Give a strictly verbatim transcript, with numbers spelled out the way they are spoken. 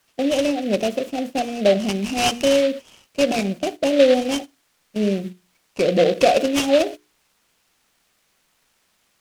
Có nghĩa là người ta sẽ song song đồng hành hai cái cái bằng cấp đó luôn á. Ừ, kiểu bổ trợ cho nhau á.